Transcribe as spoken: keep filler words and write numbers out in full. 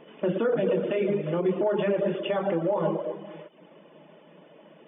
The serpent and Satan, you know, before Genesis chapter one,